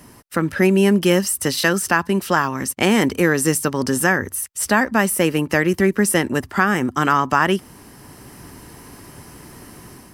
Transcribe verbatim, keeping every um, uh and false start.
From premium gifts to show-stopping flowers and irresistible desserts, start by saving thirty-three percent with Prime on all body